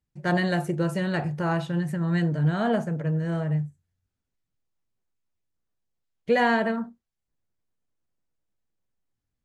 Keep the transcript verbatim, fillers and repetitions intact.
están en la situación en la que estaba yo en ese momento, ¿no? Los emprendedores. Claro,